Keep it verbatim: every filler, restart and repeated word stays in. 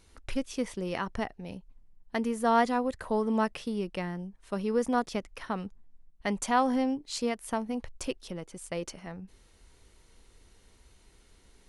piteously up at me, and desired I would call the Marquis again, for he was not yet come, and tell him she had something particular to say to him.